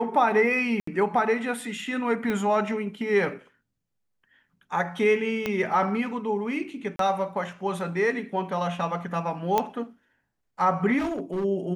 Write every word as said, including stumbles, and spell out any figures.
parei, eu parei de assistir no episódio em que aquele amigo do Rick, que estava com a esposa dele, enquanto ela achava que estava morto, abriu o,